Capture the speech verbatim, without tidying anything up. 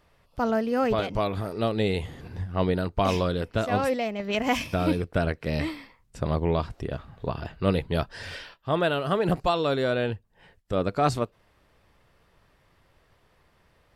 Palloilijoiden. Pa- pal- no niin, Haminan palloilijoita. Se on onks... yleinen virhe. Tämä on niinku tärkeä, sama kuin Lahti ja Lahe. No niin, joo. Haminan, Haminan palloilijoiden tuota, kasvat...